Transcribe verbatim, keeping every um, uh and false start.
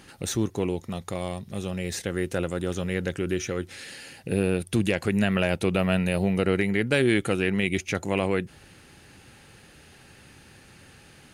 a szurkolóknak a, azon észrevétele, vagy azon érdeklődése, hogy ö, tudják, hogy nem lehet oda menni a Hungaroringre, de ők azért mégiscsak valahogy